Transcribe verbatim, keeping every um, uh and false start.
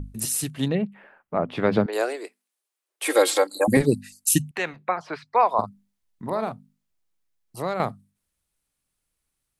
discipliné, bah, tu vas jamais y arriver. Tu vas jamais y arriver. Si tu aimes pas ce sport, voilà, voilà.